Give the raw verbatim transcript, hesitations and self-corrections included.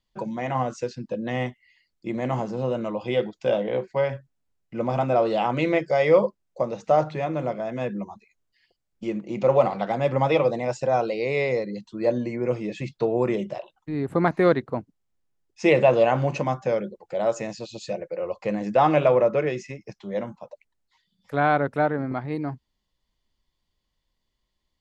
con menos acceso a internet y menos acceso a tecnología que usted. Aquello fue lo más grande de la vida. A mí me cayó cuando estaba estudiando en la Academia Diplomática. Y, en- y, pero bueno, en la Academia Diplomática lo que tenía que hacer era leer y estudiar libros y eso, historia y tal. Sí, fue más teórico. Sí, exacto, era mucho más teórico porque era de ciencias sociales, pero los que necesitaban el laboratorio ahí sí estuvieron fatal. Claro, claro, me imagino.